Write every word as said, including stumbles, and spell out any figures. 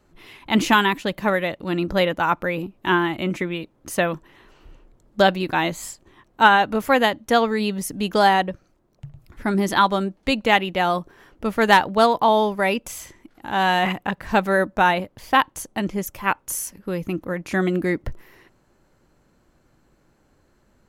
And Sean actually covered it when he played at the Opry uh, in tribute. So, love you guys. Uh, before that, Del Reeves, Be Glad, from his album Big Daddy Del. Before that, Well All Right, uh, a cover by Fat and His Cats, who I think were a German group.